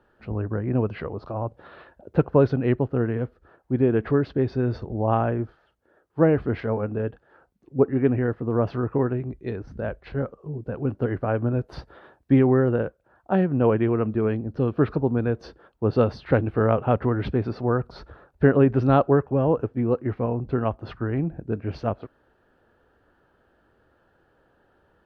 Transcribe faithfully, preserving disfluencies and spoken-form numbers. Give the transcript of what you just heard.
Libra, you know what the show was called. It took place on April thirtieth. We did a Twitter Spaces live right after the show ended. What you're going to hear for the rest of the recording is that show that went thirty-five minutes. Be aware that I have no idea what I'm doing. And so the first couple of minutes was us trying to figure out how Twitter Spaces works. Apparently it does not work well if you let your phone turn off the screen. It then just stops.